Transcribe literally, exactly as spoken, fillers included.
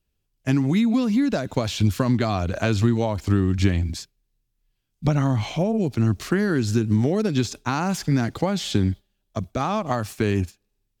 And we will hear that question from God as we walk through James. But our hope and our prayer is that more than just asking that question about our faith,